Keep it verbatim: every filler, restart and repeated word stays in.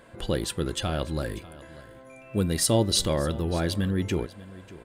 place where the child lay. When they saw the star, the wise men rejoiced.